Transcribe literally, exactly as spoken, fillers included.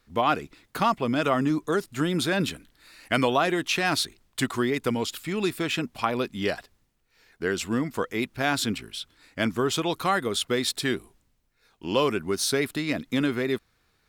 body complement our new Earth Dreams engine and the lighter chassis to create the most fuel-efficient Pilot yet. There's room for eight passengers and versatile cargo space too. Loaded with safety and innovative